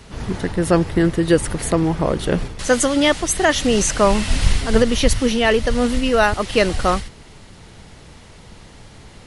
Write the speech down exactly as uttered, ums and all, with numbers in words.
Takie zamknięte dziecko w samochodzie. Zadzwoniła po straż miejską, a gdyby się spóźniali, to bym wybiła okienko.